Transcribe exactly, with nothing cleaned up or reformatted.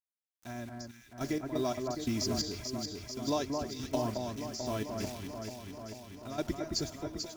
And I gave my life to Jesus. The light on inside me. And I began to